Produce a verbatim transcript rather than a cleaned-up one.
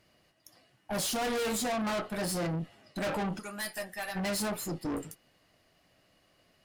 Això alleuja el mal present, però compromet encara més el futur.